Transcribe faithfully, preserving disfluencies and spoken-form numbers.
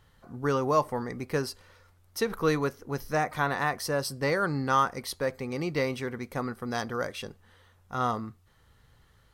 really well for me, because typically with, with that kind of access, they're not expecting any danger to be coming from that direction. Um,